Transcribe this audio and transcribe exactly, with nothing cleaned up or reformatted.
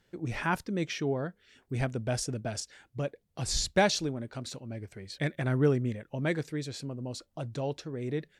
We have to make sure we have the best of the best, but especially when it comes to omega threes. And, and I really mean it. Omega threes are some of the most adulterated